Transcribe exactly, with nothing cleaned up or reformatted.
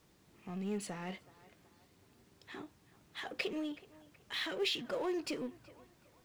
On the inside. How, how can we, how is she going to?